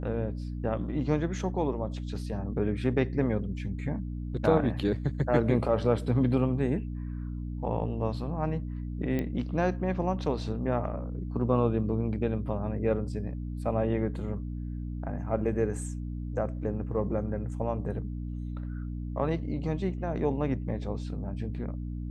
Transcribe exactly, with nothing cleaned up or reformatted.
Evet. Ya ilk önce bir şok olurum açıkçası yani. Böyle bir şey beklemiyordum çünkü. E, tabii Yani ki. her gün karşılaştığım bir durum değil. Ondan sonra hani e, ikna etmeye falan çalışırım. Ya kurban olayım bugün gidelim falan. Hani yarın seni sanayiye götürürüm. Hani hallederiz dertlerini, problemlerini falan derim. Ama ilk, ilk önce ikna yoluna gitmeye çalışırım yani. Çünkü